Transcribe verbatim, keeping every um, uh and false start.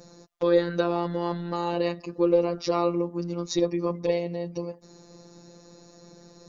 Poi andavamo a mare, anche quello era giallo, quindi non si capiva bene dove.